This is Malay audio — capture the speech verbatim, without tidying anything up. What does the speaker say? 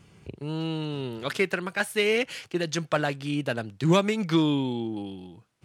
Hmm, okey, terima kasih. Kita jumpa lagi dalam dua minggu.